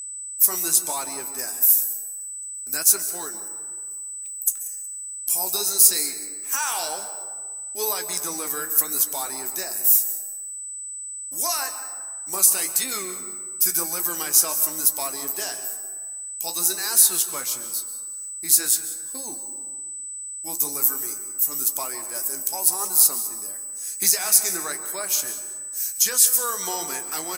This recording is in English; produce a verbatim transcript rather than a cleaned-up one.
from this body of death. And that's important. Paul doesn't say, how will I be delivered from this body of death? What must I do to deliver myself from this body of death? Paul doesn't ask those questions. He says, who will deliver me from this body of death? And Paul's on to something there. He's asking the right question. Just for a moment, I want